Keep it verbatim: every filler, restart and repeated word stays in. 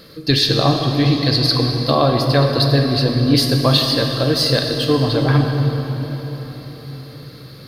Twitteris selle antud lühikeses kommentaaris teatas terviseminister Pasha Karsia, et surma sai vähemalt